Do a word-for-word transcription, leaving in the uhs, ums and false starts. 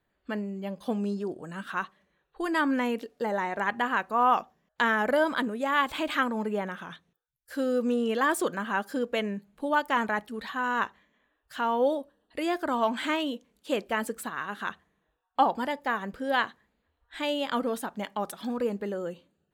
มันยังคงมีอยู่นะคะผู้นำในหลายๆรัฐนะคะก็เริ่มอนุญาตให้ทางโรงเรียนนะคะคือมีล่าสุดนะคะคือเป็นผู้ว่าการรัฐยูทาห์เขาเรียกร้องให้เขตการศึกษาค่ะออกมาตรการเพื่อให้เอาโทรศัพท์เนี่ยออกจากห้องเรียนไปเลย